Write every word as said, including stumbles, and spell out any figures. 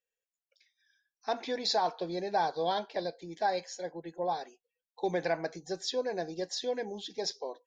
Ampio risalto viene dato anche alle attività extracurricolari, come drammatizzazione, navigazione, musica e sport.